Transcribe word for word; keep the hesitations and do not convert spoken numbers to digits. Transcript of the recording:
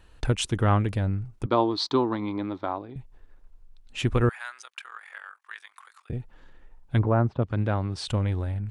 touched the ground again. The bell was still ringing in the valley. She put her hands up to her hair, breathing quickly, and glanced up and down the stony lane.